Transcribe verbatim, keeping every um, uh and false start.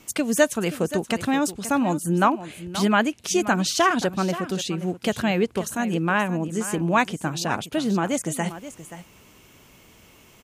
est-ce que vous êtes sur des photos? quatre-vingt-onze pour cent m'ont dit non. Puis j'ai demandé qui est en charge de prendre les photos chez vous. quatre-vingt-huit pour cent des mères m'ont dit c'est moi qui est en charge. Puis là, j'ai demandé est-ce que ça